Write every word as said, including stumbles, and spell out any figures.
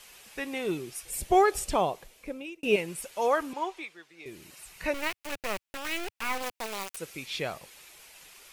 the news, sports talk, comedians, or movie reviews. Connect with a three-hour philosophy show.